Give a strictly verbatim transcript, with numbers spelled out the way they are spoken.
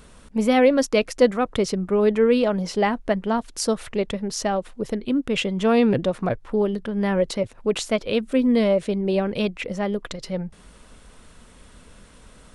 Miserrimus Dexter dropped his embroidery on his lap and laughed softly to himself with an impish enjoyment of my poor little narrative, which set every nerve in me on edge as I looked at him.